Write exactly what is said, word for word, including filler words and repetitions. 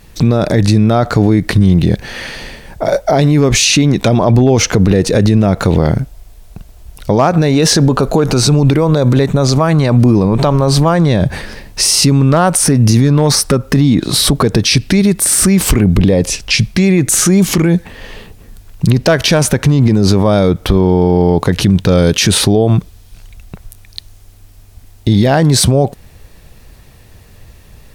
одинаковые книги. Они вообще не... Там обложка, блядь, одинаковая. Ладно, если бы какое-то замудренное, блядь, название было. Но там название семнадцать девяносто три. Сука, это четыре цифры, блядь. четыре цифры. Не так часто книги называют о, каким-то числом. И я не смог